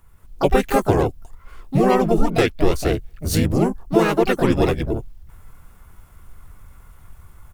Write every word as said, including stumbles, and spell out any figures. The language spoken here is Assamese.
অপেক্ষা কৰক, মোৰ আৰু বহুত দায়িত্ব আছে, যিবোৰ মই আগতে কৰিব লাগিব।